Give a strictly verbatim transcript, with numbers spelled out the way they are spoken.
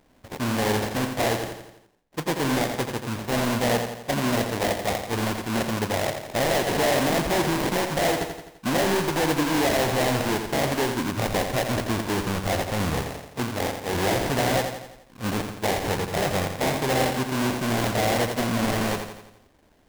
in the inside, typically not such a concern about coming out of that doctor and making nothing to that. Alright, so non-poison snake bite, no need to go to the E R as long as you're positive that you've had that tetanus boosters in the California. Exactly. After that, and just walk over the top. After that, you can use some antibiotics and